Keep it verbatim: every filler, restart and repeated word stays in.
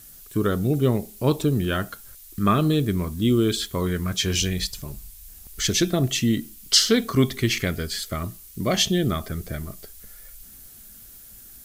które mówią o tym, jak mamy wymodliły swoje macierzyństwo. Przeczytam Ci trzy krótkie świadectwa właśnie na ten temat.